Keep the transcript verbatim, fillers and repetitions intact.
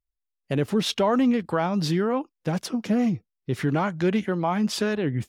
And if we're starting at ground zero, that's okay. If you're not good at your mindset or you